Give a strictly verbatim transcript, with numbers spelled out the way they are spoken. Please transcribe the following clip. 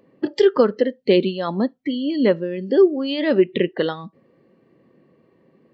ஒருத்தருக்கு ஒருத்தர் தெரியாம தீயில விழுந்து உயிரை விட்டிருக்கலாம்.